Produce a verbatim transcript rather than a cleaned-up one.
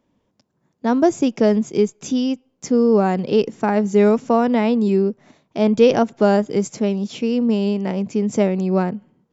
number sequence is T two one eight five zero four nine U and date of birth is twenty three May nineteen seventy one